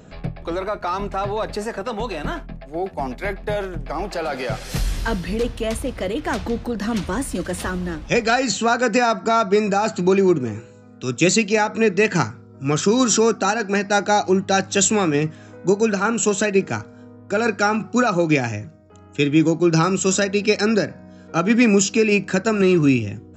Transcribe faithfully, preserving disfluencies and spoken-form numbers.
Colour का काम था वो अच्छे से खत्म हो गया ना? वो कॉन्ट्रैक्टर गांव चला गया। अब भिड़े कैसे करेगा गोकुलधाम वासियों का सामना? हे गाइस, स्वागत है आपका बिंदास्त बॉलीवुड में। तो जैसे कि आपने देखा, मशहूर शो तारक मेहता का उल्टा चश्मा में गोकुलधाम सोसाइटी का कलर काम पूरा हो गया है। फिर भी गोकुलधाम सोसाइटी के अंदर अभी भी मुश्किल ही खत्म नहीं हुई है।